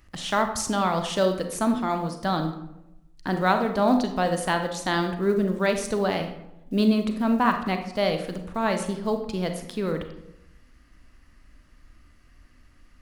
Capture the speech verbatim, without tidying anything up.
A sharp snarl showed that some harm was done, and rather daunted by the savage sound, Reuben raced away, meaning to come back next day for the prize he hoped he had secured.